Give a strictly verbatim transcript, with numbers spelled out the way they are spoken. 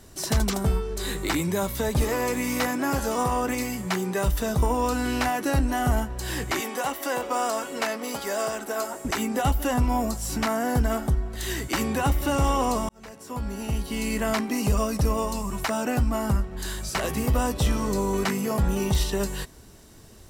این دفعه گریه نداری، این دفعه قول نده نه، این دفعه بر نمیگردم، این دفعه مطمئنم، این دفعه حال تو میگیرم بیای دور فر من، زدی بدجوری و میشه